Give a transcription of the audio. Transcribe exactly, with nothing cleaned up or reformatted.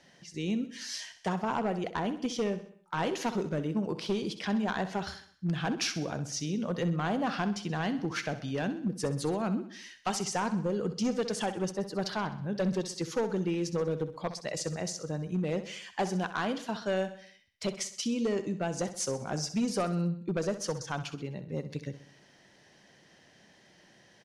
sehen. Da war aber die eigentliche einfache Überlegung, okay, ich kann ja einfach einen Handschuh anziehen und in meine Hand hinein buchstabieren mit Sensoren, was ich sagen will, und dir wird das halt übers Netz übertragen. Ne? Dann wird es dir vorgelesen oder du bekommst eine S M S oder eine E-Mail. Also eine einfache textile Übersetzung, also wie so ein Übersetzungshandschuh, den wir entwickelt.